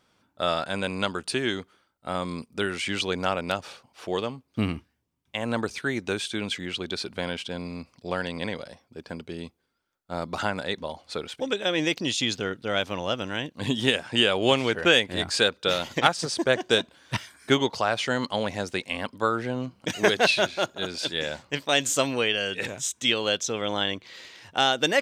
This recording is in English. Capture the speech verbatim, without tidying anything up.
Uh, and then number two, um, there's usually not enough for them. Mm-hmm. And number three, those students are usually disadvantaged in learning anyway. They tend to be uh, behind the eight ball, so to speak. Well, but I mean, they can just use their, their iPhone eleven, right? yeah, yeah, one would sure. think, yeah. except uh, I suspect that Google Classroom only has the A M P version, which is, yeah. They find some way to yeah. steal that silver lining. Uh, the next